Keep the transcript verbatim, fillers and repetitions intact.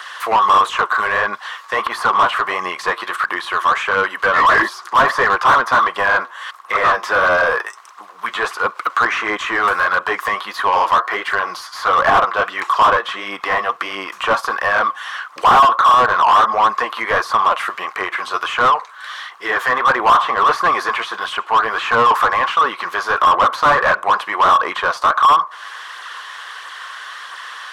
foremost, Shokunin, thank you so much for being the executive producer of our show. You've been a life, lifesaver time and time again, and uh, we just uh, appreciate you. And then a big thank you to all of our patrons. So Adam W., Claudette G., Daniel B., Justin M., Wildcard, and Armorn. Thank you guys so much for being patrons of the show. If anybody watching or listening is interested in supporting the show financially, you can visit our website at born to be wild h s dot com.